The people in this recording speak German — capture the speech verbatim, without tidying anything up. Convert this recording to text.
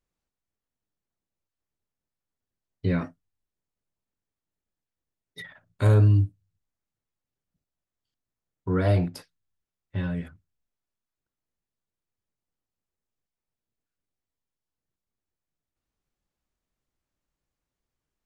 Ja. Ähm, ranked. Ja, ja.